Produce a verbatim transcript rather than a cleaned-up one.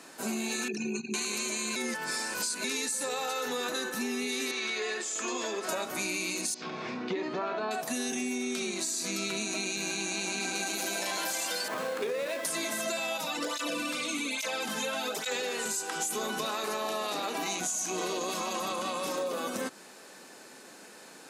Στη αμαρτίες σου θα πεις και θα δακρύσεις. Έτσι φτάνουν οι αγάπες στον παράδεισο.